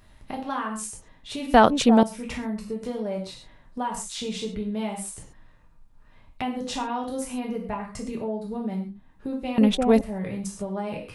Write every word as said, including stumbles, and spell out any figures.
At last, she felt she must return to the village, lest she should be missed. And the child was handed back to the old woman, who vanished with her into the lake.